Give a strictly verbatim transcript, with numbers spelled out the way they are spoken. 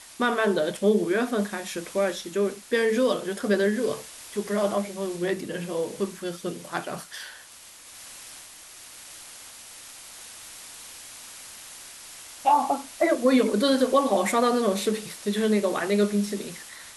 慢慢的从五月份开始，土耳其就变热了，就特别的热，就不知道到时候五月底的时候会不会很夸张。哦哦，哎，我有，对对对，我老刷到那种视频，对，就是那个玩那个冰淇淋。